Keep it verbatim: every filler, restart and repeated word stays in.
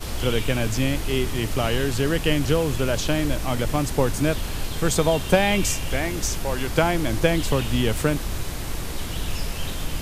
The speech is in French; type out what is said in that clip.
Le Canadien et les Flyers. Eric Angels de la chaîne anglophone Sportsnet. First of all, thanks, thanks for your time and thanks for the uh, friend